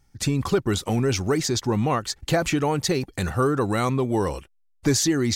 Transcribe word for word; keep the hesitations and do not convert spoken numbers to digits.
Team Clippers owner's racist remarks captured on tape and heard around the world. The series